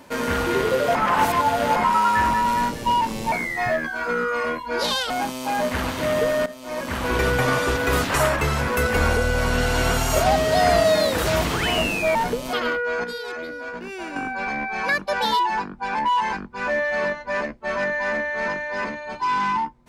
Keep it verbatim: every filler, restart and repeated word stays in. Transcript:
Not too bad.